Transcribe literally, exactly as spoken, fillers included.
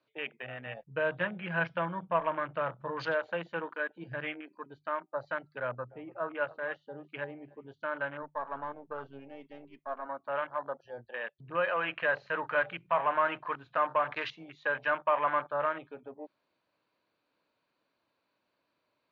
پێک دەهێنێت. بە دەنگی هەشتا و نۆ پەرلەمانتار پرۆژە یاسای سەرۆکاتی هەرێمی کوردستان پەسەند کرا. بەپێی ئەو یاسایە سەرۆکی هەرێمی کوردستان لە نێو پەرلەمان و بە زۆرینەی دەنگی پەرلەمانتاران هەڵدەبژێردرێت. دوای ئەوەی کە سەرۆکاتی پەرلەمانی کوردستان بانگهێشتی سەرجەم پەرلەمانتارانی کردبوو